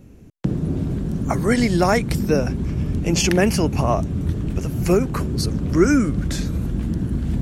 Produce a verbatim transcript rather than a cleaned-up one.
I really like the instrumental part, but the vocals are rude.